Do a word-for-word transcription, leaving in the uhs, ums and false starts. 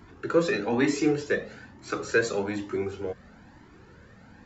Because it always seems that success always brings more.